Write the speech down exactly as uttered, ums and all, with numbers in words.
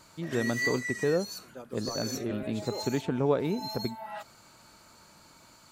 زي ما انت قلت كده الانكابسوليشن اللي هو ايه، انت